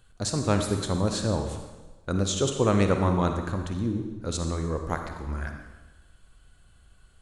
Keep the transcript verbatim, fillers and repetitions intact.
I sometimes think so myself, and that's just what I made up my mind to come to you, as I know you're a practical man.